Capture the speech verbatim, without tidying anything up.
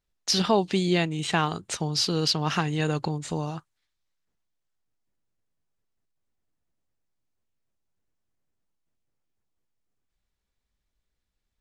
之后毕业你想从事什么行业的工作？